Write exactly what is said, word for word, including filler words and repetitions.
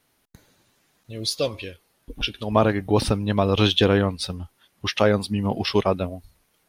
— Nie ustąpię! — krzyknął Marek głosem niemal rozdzierającym, puszczając mimo uszu Radę.